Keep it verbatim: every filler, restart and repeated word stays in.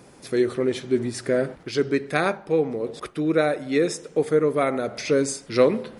swojej ochrony środowiska, żeby ta pomoc, która jest oferowana przez rząd,